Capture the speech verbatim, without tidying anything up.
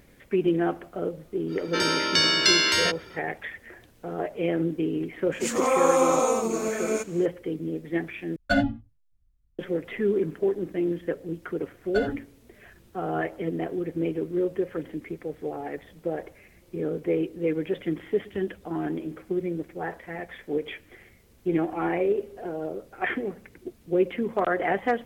speeding up of the elimination of the sales tax uh, and the Social Security, you know, sort of lifting the exemption. Those were two important things that we could afford, uh, and that would have made a real difference in people's lives. But you know, they, they were just insistent on including the flat tax, which, you know, I uh, I worked way too hard, as has